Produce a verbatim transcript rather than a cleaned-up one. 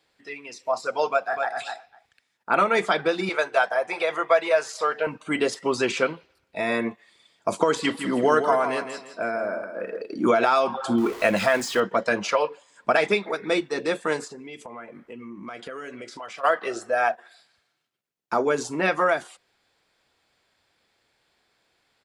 everything is possible, but I, I, I don't know if I believe in that. I think everybody has certain predisposition, and of course, if you work on it, uh, you're allowed to enhance your potential. But I think what made the difference in me for my in my career in mixed martial art is that I was never a